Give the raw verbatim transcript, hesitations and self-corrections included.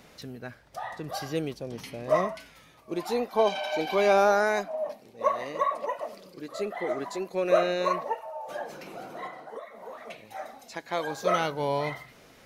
줍니다. 좀 지잼이 좀 있어요. 우리 찐코, 찐코야. 네. 우리 찐코, 우리 찐코는 착하고 순하고